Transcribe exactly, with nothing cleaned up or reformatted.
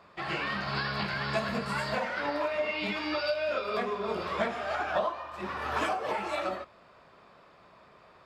The way you move. Oh.